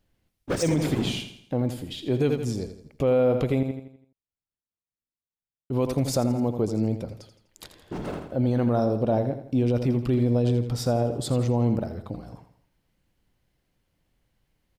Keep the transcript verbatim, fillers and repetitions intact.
É muito fixe. É muito fixe. Eu devo dizer, para, para quem... Eu vou-te confessar uma coisa, no entanto. A minha namorada de Braga, e eu já tive o privilégio de passar o São João em Braga com ela.